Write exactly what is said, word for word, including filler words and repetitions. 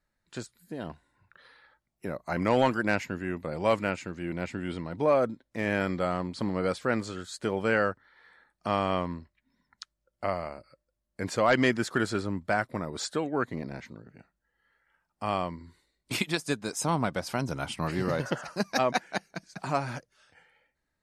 just, you know, you know, I'm no longer at National Review, but I love National Review. National Review's in my blood, and um, some of my best friends are still there. Um, uh, and so I made this criticism back when I was still working at National Review. Um, you just did that. Some of my best friends at National Review, right? um, uh,